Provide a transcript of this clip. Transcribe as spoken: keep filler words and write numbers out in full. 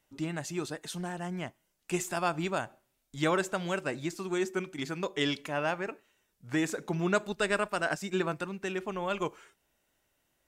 tienen así, o sea, es una araña que estaba viva y ahora está muerta. Y estos güeyes están utilizando el cadáver de esa, como una puta garra para así levantar un teléfono o algo.